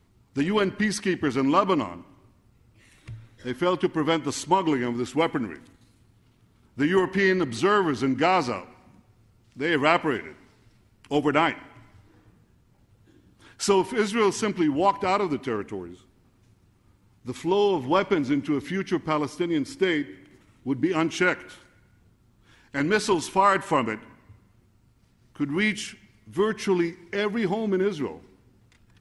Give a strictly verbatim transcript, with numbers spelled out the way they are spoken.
The U N peacekeepers in Lebanon, they failed to prevent the smuggling of this weaponry. The European observers in Gaza, they evaporated overnight. So if Israel simply walked out of the territories, the flow of weapons into a future Palestinian state would be unchecked, and missiles fired from it could reach virtually every home in Israel